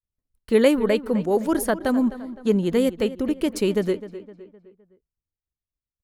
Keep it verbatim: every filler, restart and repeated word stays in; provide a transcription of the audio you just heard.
கிளை உடைக்கும் ஒவ்வொரு சத்தமும் என் இதயத்தைத் துடிக்கச் செய்தது.